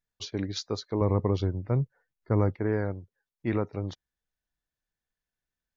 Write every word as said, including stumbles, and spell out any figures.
socialistes que la representen, que la creen i la transmeten.